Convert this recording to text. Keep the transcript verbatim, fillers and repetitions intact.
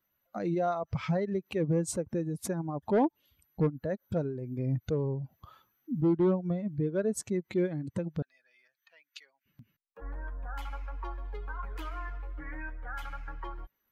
या आप हाई लिख के भेज सकते हैं, जिससे हम आपको कांटेक्ट कर लेंगे। तो वीडियो में बगैर स्किप किए एंड तक बने रहिए। Thank you.